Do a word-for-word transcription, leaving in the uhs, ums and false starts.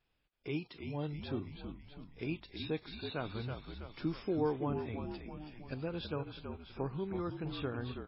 eight one two, eight six seven, two four one eight and let us know for whom you are concerned